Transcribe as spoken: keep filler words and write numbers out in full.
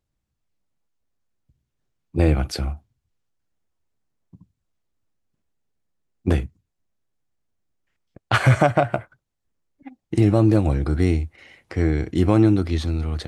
네, 맞죠. 네. 일반병 월급이 그 이번 연도 기준으로